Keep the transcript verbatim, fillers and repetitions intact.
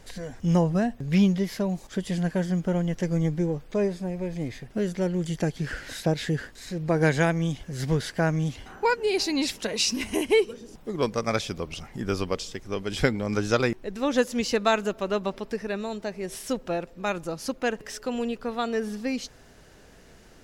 nowe. Windy są, przecież na każdym peronie tego nie było. To jest najważniejsze. To jest dla ludzi takich starszych z bagażami, z wózkami. Ładniejszy niż wcześniej. Wygląda na razie dobrze. Idę zobaczyć, jak to będzie wyglądać dalej. Dworzec mi się bardzo podoba. Po tych remontach jest super, bardzo super skomunikowany z wyjściem.